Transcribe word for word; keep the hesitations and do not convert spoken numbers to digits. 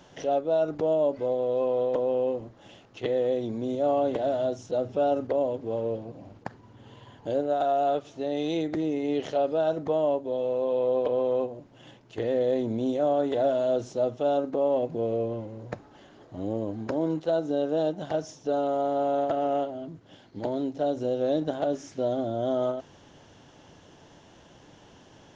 خبر بابا کی میای از سفر بابا رفته ای بی خبر بابا کی میای از سفر بابا منتظرت هستم منتظرت هستم